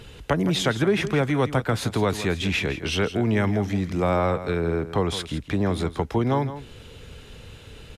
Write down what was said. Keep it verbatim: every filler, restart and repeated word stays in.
Panie ministrze, gdyby się pojawiła taka sytuacja dzisiaj, że Unia mówi dla y, Polski, pieniądze popłyną,